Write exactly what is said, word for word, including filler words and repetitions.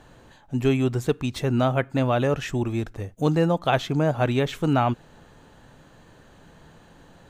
जो युद्ध से पीछे न हटने वाले और शूरवीर थे। उन दिनों काशी में हर्यश्व नाम